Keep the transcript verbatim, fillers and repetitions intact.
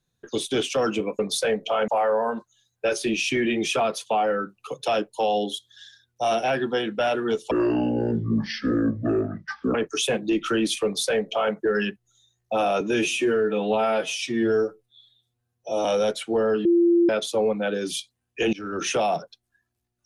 Was discharge of a the same time firearm. That's these shooting, shots fired type calls. Uh, aggravated battery with twenty percent decrease from the same time period uh, this year to last year. Uh, that's where you have someone that is injured or shot.